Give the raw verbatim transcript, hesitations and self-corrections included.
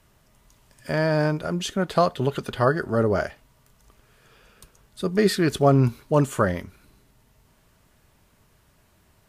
And I'm just going to tell it to look at the target right away. So basically it's one, one frame.